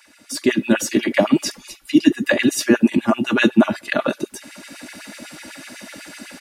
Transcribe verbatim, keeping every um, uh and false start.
Sie gelten als elegant, viele Details werden in Handarbeit nachgearbeitet.